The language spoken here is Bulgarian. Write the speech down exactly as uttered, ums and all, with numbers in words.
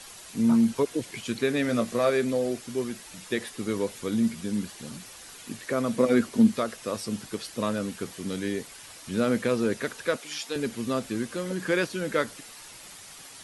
Първо впечатление ми направи много хубави текстове в LinkedIn, мисля. И така направих контакт. Аз съм такъв странен, като, нали, жена ми каза, как така пишеш на непознатия? Викам, ми харесва ми как ти